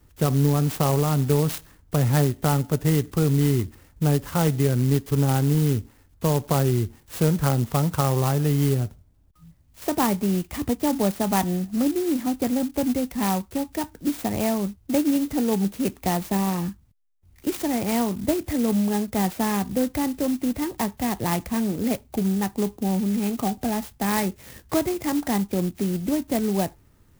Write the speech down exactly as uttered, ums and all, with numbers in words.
จำนวนยี่สิบล้านโดสไปให้ต่างประเทศเพิ่มอีกในท้ายเดือนมิถุนายนนี้ต่อไปเชิญทานฟังข่าวรายละเอียดสบายดีข้าพเจ้าบัวสวรรค์มื้อนี้เฮาจะเริ่มต้นด้วยข่าวเกี่ยวกับอิสราเอลได้ยิงถล่มเขตกาซาอิสราเอลได้ถล่มเมืองกาซาโดยการโจมตีทั้งอากาศหลายครั้งและกลุ่มนักรบหัวหุนแหงของปาเลสไตน์ก็ได้ทำการโจมตีด้วยจรวด